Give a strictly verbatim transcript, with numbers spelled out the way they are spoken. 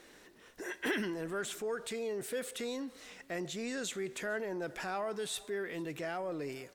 In verse fourteen and fifteen, and Jesus returned in the power of the Spirit into Galilee,